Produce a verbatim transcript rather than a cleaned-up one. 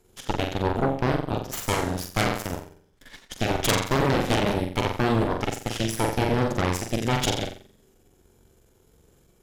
Ще проработя от само станция. Ще очакваме време на телефон триста шейсет и едно двадесет и два четири.